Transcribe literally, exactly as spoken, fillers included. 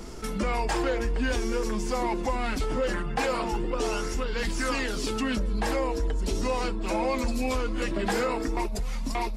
No better get let us all buy and pray together. They see a street to know, and God the only one that can help.